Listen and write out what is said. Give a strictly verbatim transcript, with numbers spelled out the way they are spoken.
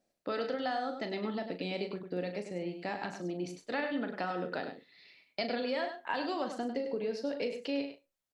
Por otro lado, tenemos la pequeña agricultura que se dedica a suministrar el mercado local. En realidad, algo bastante curioso es que